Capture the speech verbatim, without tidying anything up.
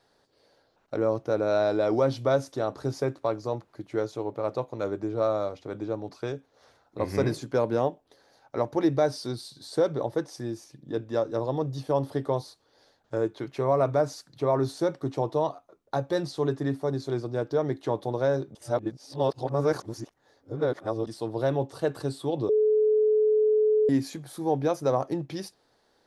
Alors, tu as la, la wash base qui est un preset, par exemple, que tu as sur Operator qu'on avait déjà, je t'avais déjà montré. Alors, ça, elle est Mhm. super bien. Alors, pour les basses euh, sub, en fait, c'est, c'est- il y a, il y a- il y a vraiment différentes fréquences. Euh, tu, tu vas avoir la basse, tu vas avoir le sub que tu entends à peine sur les téléphones et sur les ordinateurs, mais que tu entendrais. Ça, les sons aussi. Euh, qui sont vraiment très très sourdes. Et sub- souvent bien, c'est d'avoir une piste